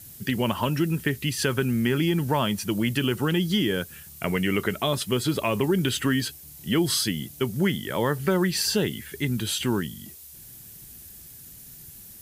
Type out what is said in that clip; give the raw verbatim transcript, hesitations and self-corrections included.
the one hundred fifty-seven million rides that we deliver in a year, and when you look at us versus other industries, you'll see that we are a very safe industry.